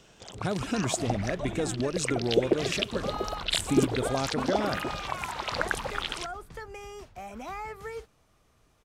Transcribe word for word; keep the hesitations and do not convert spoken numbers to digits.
I would understand that, because what is the role of a shepherd? Feed the flock of God.